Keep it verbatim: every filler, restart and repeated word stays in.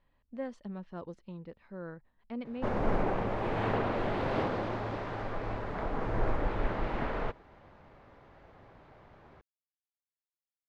This, Emma felt, was aimed at her, and it made her